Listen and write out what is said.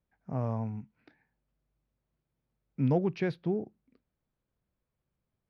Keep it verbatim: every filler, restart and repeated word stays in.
А, много често